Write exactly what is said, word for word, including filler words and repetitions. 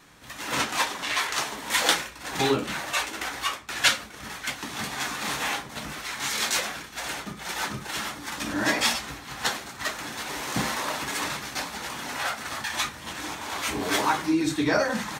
Pull it. Alright. We'll lock these together.